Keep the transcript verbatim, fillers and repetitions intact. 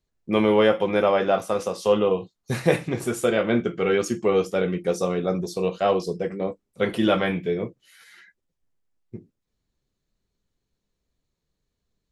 No me voy a poner a bailar salsa solo necesariamente, pero yo sí puedo estar en mi casa bailando solo house o techno tranquilamente, ¿no?